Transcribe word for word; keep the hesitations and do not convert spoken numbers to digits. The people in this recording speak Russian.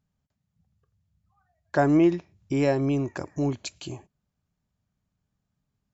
камиль и аминка мультики